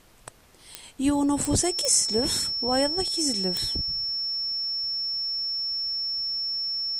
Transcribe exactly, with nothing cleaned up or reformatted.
Yiwen ufus ad k-islef, wayeḍ ad k-izlef.